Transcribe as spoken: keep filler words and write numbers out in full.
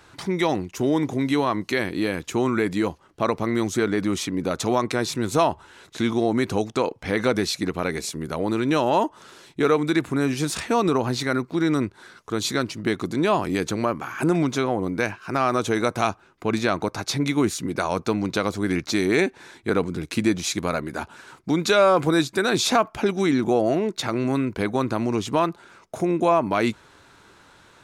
풍경, 좋은 공기와 함께 예, 좋은 라디오 바로 박명수의 라디오씨입니다. 저와 함께 하시면서 즐거움이 더욱더 배가 되시기를 바라겠습니다. 오늘은요, 여러분들이 보내주신 사연으로 한 시간을 꾸리는 그런 시간 준비했거든요. 예, 정말 많은 문자가 오는데 하나하나 저희가 다 버리지 않고 다 챙기고 있습니다. 어떤 문자가 소개될지 여러분들 기대해 주시기 바랍니다. 문자 보내실 때는 샵 팔구일공, 장문 백 원, 단문 오십 원, 콩과 마이